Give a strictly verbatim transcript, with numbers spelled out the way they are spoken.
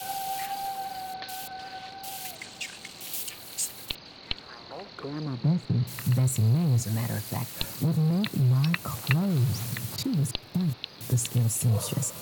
Grandma Bessie, Bessie May as a matter of fact, would make my clothes. She was quite the skilled seamstress.